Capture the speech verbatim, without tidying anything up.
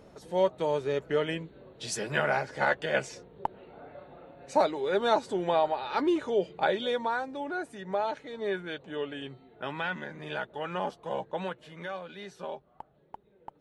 Las fotos de Piolín. Sí, señoras hackers. Salúdeme a su mamá, mijo. Ahí le mando unas imágenes de Piolín. No mames, ni la conozco. ¿Cómo chingados le hizo?